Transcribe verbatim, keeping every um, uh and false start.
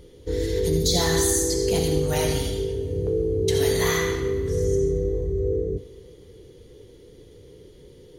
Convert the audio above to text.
and just getting ready to relax.